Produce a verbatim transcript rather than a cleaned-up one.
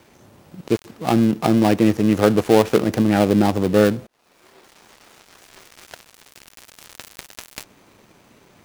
just un, unlike anything you've heard before, certainly coming out of the mouth of a bird.